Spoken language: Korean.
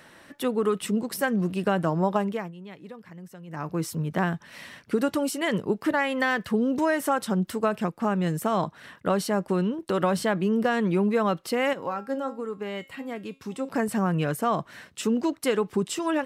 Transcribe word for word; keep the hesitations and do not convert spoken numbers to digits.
쪽으로 중국산 무기가 넘어간 게 아니냐 이런 가능성이 나오고 있습니다. 교도통신은 우크라이나 동부에서 전투가 격화하면서 러시아군 또 러시아 민간 용병업체 와그너 그룹의 탄약이 부족한 상황이어서 중국제로 보충을 한